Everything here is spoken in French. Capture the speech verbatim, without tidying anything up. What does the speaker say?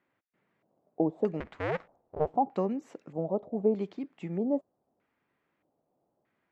Au second tour, les Phantoms vont retrouver l'équipe du Minnesota.